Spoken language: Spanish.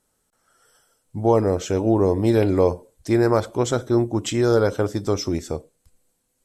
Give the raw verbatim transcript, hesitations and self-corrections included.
Bueno, seguro, mírenlo. Tiene más cosas que un cuchillo del ejército suizo.